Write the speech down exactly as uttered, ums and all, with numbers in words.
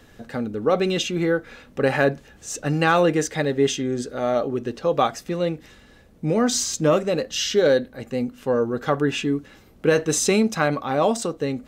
kind of the rubbing issue here, but I had analogous kind of issues uh, with the toe box, feeling more snug than it should, I think, for a recovery shoe. But at the same time, I also think